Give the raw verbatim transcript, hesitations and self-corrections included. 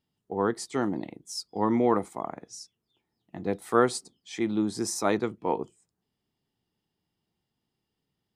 or exterminates, or mortifies, and at first she loses sight of both.